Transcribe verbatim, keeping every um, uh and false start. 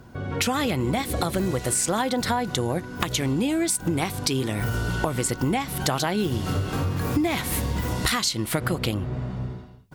Try a Neff oven with the slide and hide door at your nearest Neff dealer or visit neff dot I E. Neff, passion for cooking.